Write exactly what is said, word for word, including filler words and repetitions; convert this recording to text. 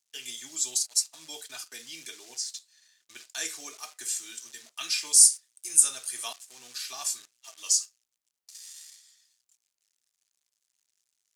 Jusos aus Hamburg nach Berlin gelotst, mit Alkohol abgefüllt und im Anschluss in seiner Privatwohnung schlafen hat lassen.